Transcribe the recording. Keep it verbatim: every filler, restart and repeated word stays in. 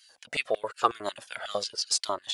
The people were coming out of their houses astonished.